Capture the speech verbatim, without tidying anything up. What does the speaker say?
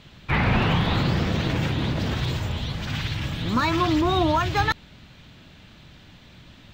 お前ももう終わりだな。